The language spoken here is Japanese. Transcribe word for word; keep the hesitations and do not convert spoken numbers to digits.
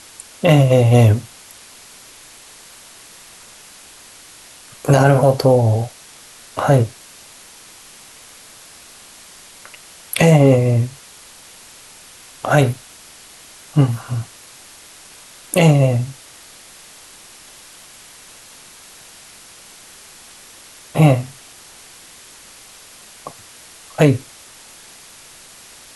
ええ、ええ、なるほど。はい。ええ、はい。うん、うん。ええ、ええ、はい。